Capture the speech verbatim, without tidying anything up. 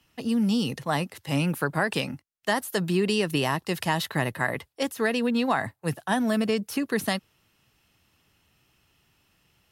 what you need, like paying for parking. That's the beauty of the Active Cash credit card. It's ready when you are with unlimited two percent